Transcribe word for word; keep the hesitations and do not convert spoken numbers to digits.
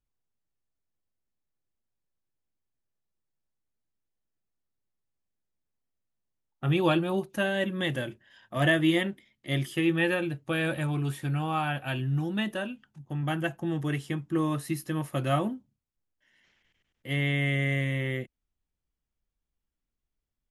A mí igual me gusta el metal. Ahora bien, el heavy metal después evolucionó a- al nu metal con bandas como por ejemplo System of a Down. Eh,